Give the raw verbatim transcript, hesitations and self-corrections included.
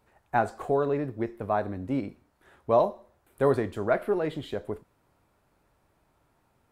as correlated with the vitamin D? Well, there was a direct relationship with